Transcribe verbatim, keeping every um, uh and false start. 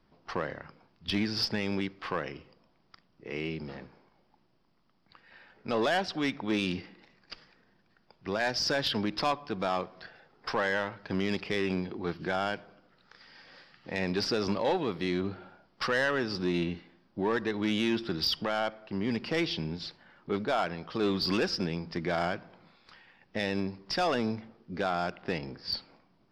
prayer. In Jesus' name we pray. Amen. Now, last week, we, last session, we talked about prayer, communicating with God. And just as an overview, prayer is the word that we use to describe communications with God. It includes listening to God and telling God things.